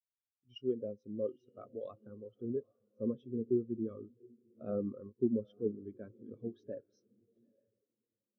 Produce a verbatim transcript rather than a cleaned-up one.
just written down some notes about what I found whilst doing it. So I'm actually going to do a video um, and record my screen in regard to the whole steps.